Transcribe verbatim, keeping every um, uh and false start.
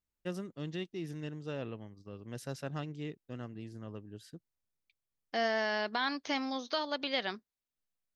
Yazın öncelikle izinlerimizi ayarlamamız lazım. Mesela sen hangi dönemde izin alabilirsin? Ee, ben Temmuz'da alabilirim.